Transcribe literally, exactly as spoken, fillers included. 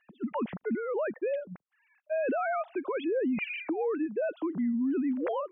looks better like this. And I asked the question, are you sure that that's what you really want?